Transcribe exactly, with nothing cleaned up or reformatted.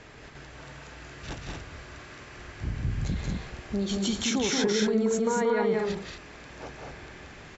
Нести чушь, или мы не знаем.